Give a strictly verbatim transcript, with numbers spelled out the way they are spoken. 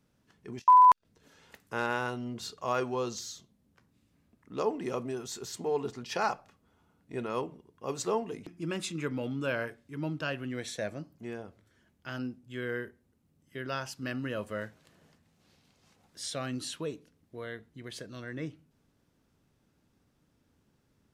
It was and I was lonely. I mean, I was a small little chap, you know. I was lonely. You mentioned your mum there. Your mum died when you were seven. Yeah. And your your last memory of her sounds sweet, where you were sitting on her knee.